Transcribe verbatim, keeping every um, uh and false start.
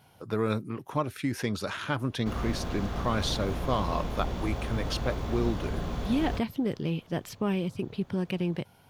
there are quite a few things that haven't increased in price so far that we can expect will do. Yeah, definitely. That's why I think people are getting a bit